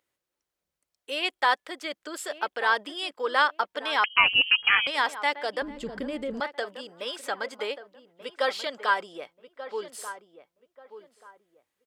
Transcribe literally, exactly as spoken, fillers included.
एह् तत्थ जे तुस अपराधियें कोला अपने आपै गी बचाने आस्तै कदम चुक्कने दे म्हत्तव गी नेईं समझदे, विकर्शनकारी ऐ। पुलस